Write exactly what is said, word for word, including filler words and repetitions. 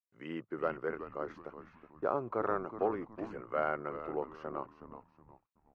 viipyvän verkkaista ja ankaran poliittisen väännön tuloksena